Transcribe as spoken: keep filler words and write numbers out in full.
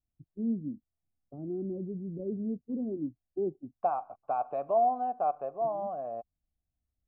quinze, tá na média de dez mil por ano. Pouco. Tá, tá até bom, né? Tá até bom. É.